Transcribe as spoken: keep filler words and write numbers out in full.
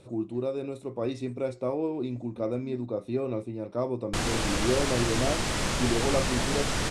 cultura de nuestro país siempre ha estado inculcada en mi educación, al fin y al cabo, también el idioma y demás, y luego la cultura